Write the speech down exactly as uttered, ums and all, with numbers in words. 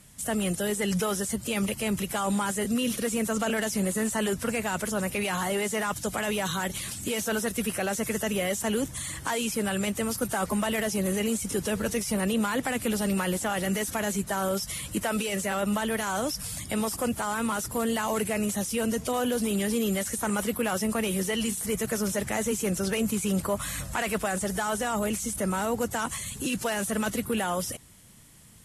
Desde el dos de septiembre, que ha implicado más de mil trescientas valoraciones en salud, porque cada persona que viaja debe ser apto para viajar y esto lo certifica la Secretaría de Salud. Adicionalmente hemos contado con valoraciones del Instituto de Protección Animal para que los animales se vayan desparasitados y también sean valorados. Hemos contado además con la organización de todos los niños y niñas que están matriculados en colegios del distrito, que son cerca de seiscientos veinticinco, para que puedan ser dados debajo del sistema de Bogotá y puedan ser matriculados